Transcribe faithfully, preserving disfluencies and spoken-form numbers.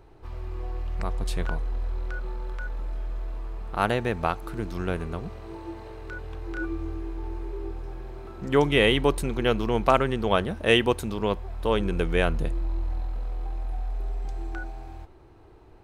마커 제거. 아랩에 마크를 눌러야 된다고? 여기 A 버튼 그냥 누르면 빠른 이동 아니야? A 버튼 누르 떠있는데 왜 안돼?